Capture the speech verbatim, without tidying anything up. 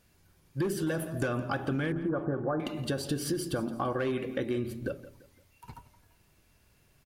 This left them at the mercy of a white justice system arrayed against them.